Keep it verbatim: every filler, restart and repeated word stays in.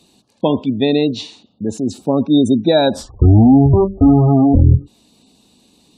Funky vintage. This is funky as it gets.